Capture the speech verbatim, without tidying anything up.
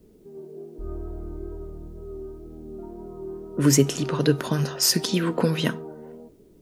Vous êtes libre de prendre ce qui vous convient